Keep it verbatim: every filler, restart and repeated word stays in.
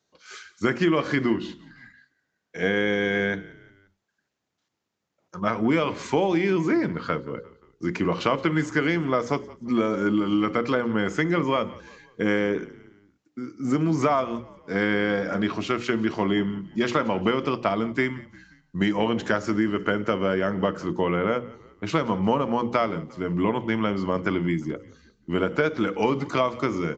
זה כאילו החידוש. We are four years in, חבר'ה. זה כאילו עכשיו אתם נזכרים לעשות, לתת להם סינגלס רן. זה מוזר, אני חושב שהם יכולים, יש להם הרבה יותר טלנטים מאורנג' קאסידי ופנטה והיאנג בקס וכל אלה, יש להם המון המון טלנט, והם לא נותנים להם זמן טלוויזיה. ולתת לעוד קרב כזה,